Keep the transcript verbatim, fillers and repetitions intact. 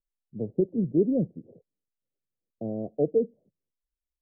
vo všetkých deviatich. A opäť